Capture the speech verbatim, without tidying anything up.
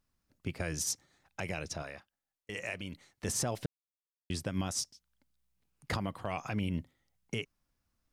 because I got to tell you, I mean, the self issues that must come across, I mean, it,